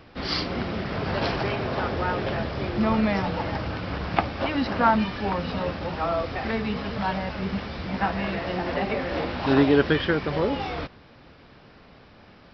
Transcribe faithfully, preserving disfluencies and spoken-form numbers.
No, ma'am. He was crying before, so oh, okay. Maybe he's just not happy about anything today. Did he get a picture at the horse?